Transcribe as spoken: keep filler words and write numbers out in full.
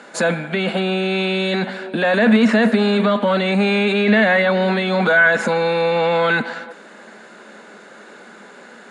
مسبحين للبث في بطنه إلى يوم يبعثون